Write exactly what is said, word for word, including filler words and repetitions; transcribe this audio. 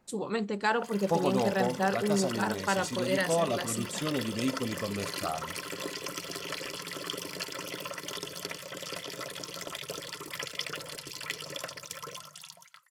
Sumamente caro porque Poco tenían que dopo, rentar la un casa lugar Milanese para si poder dedicò hacer alla la cita. produzione di veicoli commerciali.